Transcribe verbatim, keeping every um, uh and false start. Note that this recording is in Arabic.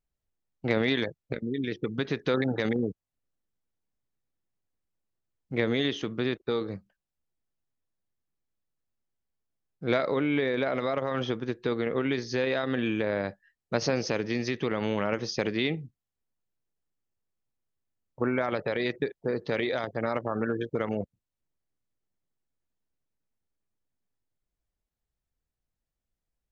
جميلة جميل سبيت التوجن جميل. جميل سبيت التوجن. لا قول لي، لا انا بعرف اعمل سبيت التوجن، قول لي ازاي اعمل آه، مثلا سردين زيت وليمون، عارف السردين؟ قول لي على طريقة طريقة عشان اعرف اعمله زيت وليمون.